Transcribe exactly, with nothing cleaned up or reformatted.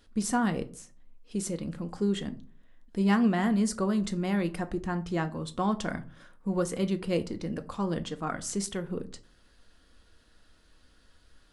Besides, he said in conclusion, the young man is going to marry Capitan Tiago's daughter, who was educated in the college of our sisterhood.